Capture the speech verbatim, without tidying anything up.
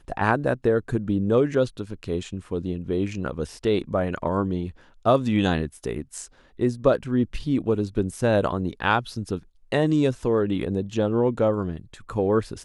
To add that there could be no justification for the invasion of a state by an army of the United States is but to repeat what has been said on the absence of any authority in the general government to coerce a